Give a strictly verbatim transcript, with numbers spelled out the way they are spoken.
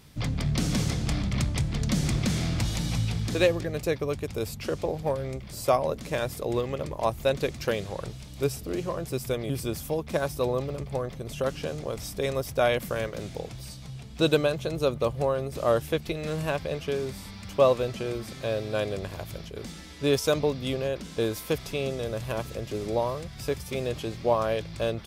Today we're going to take a look at this triple horn solid cast aluminum authentic train horn. This three horn system uses full cast aluminum horn construction with stainless diaphragm and bolts. The dimensions of the horns are fifteen and a half inches, twelve inches, and nine and a half inches. The assembled unit is fifteen and a half inches long, sixteen inches wide, and